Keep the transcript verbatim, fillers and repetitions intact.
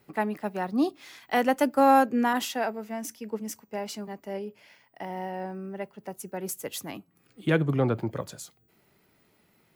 kawiarni. E, Dlatego nasze obowiązki głównie skupiają się na tej em, rekrutacji baristycznej. Jak wygląda ten proces?